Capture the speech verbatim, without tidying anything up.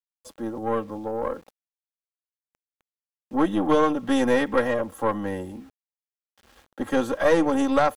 This be the word of the Lord. Were you willing to be an Abraham for me? Because A, when he left